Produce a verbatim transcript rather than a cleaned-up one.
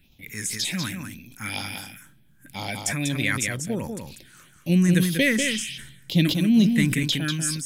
is, is telling, uh, uh, telling of the outside world. Only the fish can only think in terms